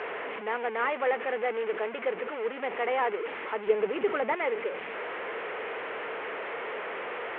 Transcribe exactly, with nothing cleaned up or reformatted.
நாங்க நாய் வளர்க்கறத நீங்க கண்டிக்கிறதுக்கு உரிமை கிடையாது. அது எங்க வீட்டுக்குள்ள தானே இருக்கு.